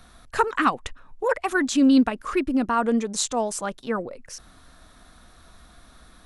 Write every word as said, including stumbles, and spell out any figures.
Come out! Whatever do you mean by creeping about under the stalls like earwigs?